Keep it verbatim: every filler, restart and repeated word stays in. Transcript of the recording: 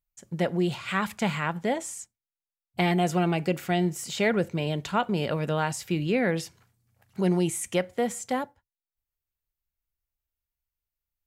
that we have to have this. And as one of my good friends shared with me and taught me over the last few years, when we skip this step,